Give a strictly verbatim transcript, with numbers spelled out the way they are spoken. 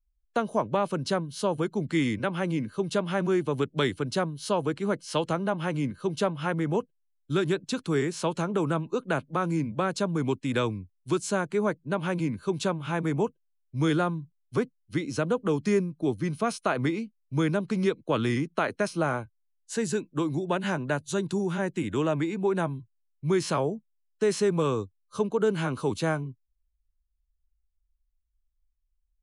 tăng khoảng ba phần trăm so với cùng kỳ năm hai nghìn không trăm hai mươi và vượt bảy phần trăm so với kế hoạch sáu tháng năm hai nghìn không trăm hai mươi mốt. Lợi nhuận trước thuế sáu tháng đầu năm ước đạt ba nghìn ba trăm mười một tỷ đồng, vượt xa kế hoạch năm hai nghìn không trăm hai mươi mốt. mười lăm. Vic, vị giám đốc đầu tiên của VinFast tại Mỹ, mười năm kinh nghiệm quản lý tại Tesla, xây dựng đội ngũ bán hàng đạt doanh thu hai tỷ đô la Mỹ mỗi năm. mười sáu. tê xê em không có đơn hàng khẩu trang.